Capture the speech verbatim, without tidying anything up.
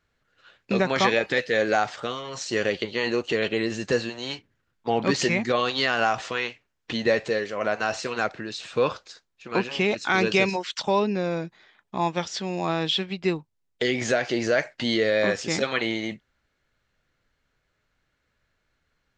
Donc moi, D'accord. j'aurais peut-être euh, la France, il y aurait quelqu'un d'autre qui aurait les États-Unis. Mon but, c'est de Ok. gagner à la fin, puis d'être euh, genre la nation la plus forte, Ok. j'imagine que tu Un pourrais dire Game ça. of Thrones euh, en version euh, jeu vidéo. Exact, exact. Puis euh, c'est Ok. ça, moi, les